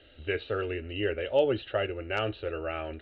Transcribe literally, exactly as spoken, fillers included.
this early in the year. They always try to announce it around